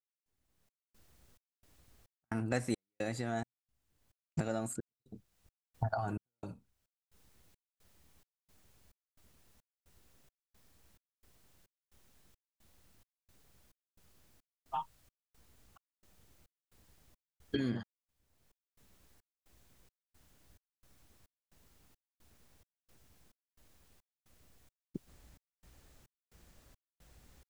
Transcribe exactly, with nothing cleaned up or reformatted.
ตังค์ก็เสียเยอะใช่ไหมแล้วก็ต้องซื้อแอดออนเพิ่มอืม